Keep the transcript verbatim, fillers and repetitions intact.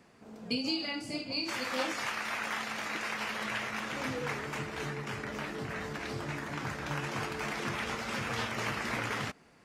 D G Lindsay, please request.